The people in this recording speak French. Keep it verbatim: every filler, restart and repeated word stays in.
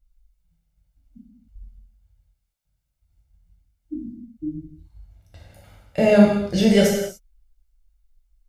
Euh, je veux dire,